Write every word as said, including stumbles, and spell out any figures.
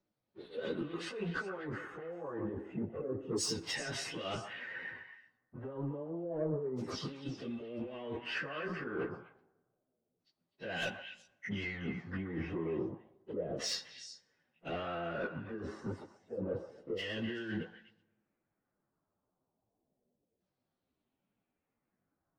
It looks like going forward, if you purchase a Tesla, they'll no longer include the mobile charger that you usually get. Uh, this has been a standard